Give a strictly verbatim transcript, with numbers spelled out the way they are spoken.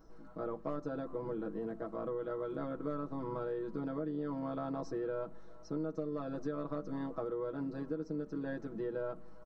ولو قاتلكم الذين كفروا لولوا الأدبار ثم لا يجدون وليا ولا نصيرا. سنة الله التي قد خلت من قبل ولن تجد لسنة الله تبديلا.